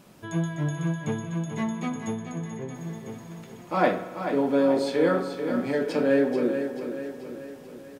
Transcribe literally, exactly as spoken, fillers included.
Hi, Bill Vales here. I'm here today with